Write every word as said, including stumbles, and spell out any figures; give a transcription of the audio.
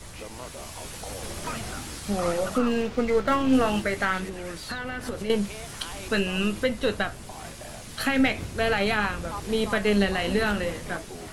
โหคุณคุณยูต้องลองไปตามดูภาคล่าสุดนี่เหมือนเป็นจุดแบบไคลแม็กซ์หลายๆอย่างแบบมีประเด็นหลายๆเรื่องเลยแบบ